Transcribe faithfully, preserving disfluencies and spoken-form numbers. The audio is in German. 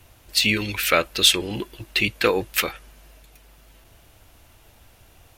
Beziehung Vater-Sohn und Täter-Opfer.